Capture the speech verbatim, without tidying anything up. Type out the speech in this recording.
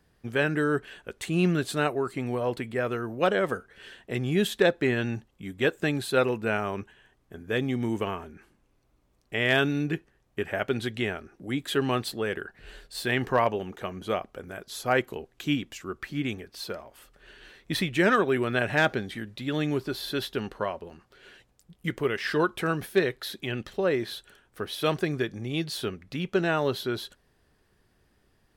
vendor, a team that's not working well together, whatever. And you step in, you get things settled down, and then you move on. And it happens again, weeks or months later. Same problem comes up, and that cycle keeps repeating itself. You see, generally when that happens, you're dealing with a system problem. You put a short-term fix in place for something that needs some deep analysis